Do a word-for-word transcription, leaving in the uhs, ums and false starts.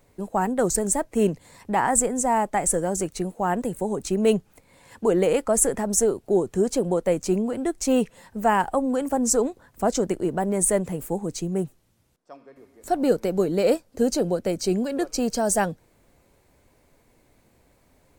chứng khoán đầu xuân Giáp Thìn đã diễn ra tại Sở Giao dịch Chứng khoán Thành phố Hồ Chí Minh. Buổi lễ có sự tham dự của Thứ trưởng Bộ Tài chính Nguyễn Đức Chi và ông Nguyễn Văn Dũng, Phó Chủ tịch Ủy ban Nhân dân Thành phố Hồ Chí Minh. Phát biểu tại buổi lễ, Thứ trưởng Bộ Tài chính Nguyễn Đức Chi cho rằng